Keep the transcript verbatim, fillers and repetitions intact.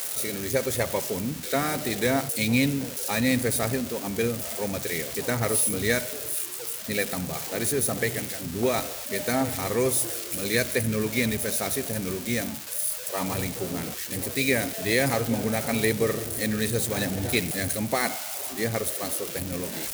Indonesia atau siapapun, kita tidak ingin hanya investasi untuk ambil raw material. Kita harus melihat nilai tambah. Tadi saya sampaikan kan, dua, kita harus melihat teknologi yang investasi, teknologi yang ramah lingkungan. Yang ketiga, dia harus menggunakan labor Indonesia sebanyak mungkin. Yang keempat, dia harus transfer teknologi.